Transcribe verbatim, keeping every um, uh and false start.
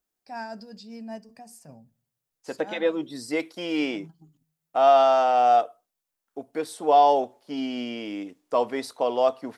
de, na educação. Você está querendo dizer que uh, o pessoal que talvez coloque o